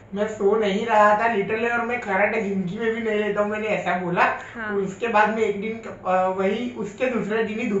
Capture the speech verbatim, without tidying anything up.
मैं सो नहीं रहा था लिटरली, और मैं कराटे जिंदगी में भी नहीं लेता हूँ, मैंने ऐसा बोला। हाँ। उसके बाद में एक दिन वही उसके दूसरे दिन ही